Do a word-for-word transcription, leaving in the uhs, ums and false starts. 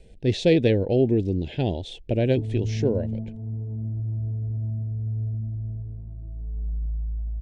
They say they are older than the house, but I don't feel sure of it.